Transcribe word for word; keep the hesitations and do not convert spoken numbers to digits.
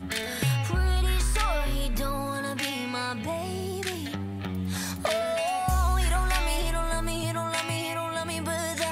Pretty sure he don't wanna be my baby. Oh, he don't love me, he don't love me, he don't love me, he don't love me, but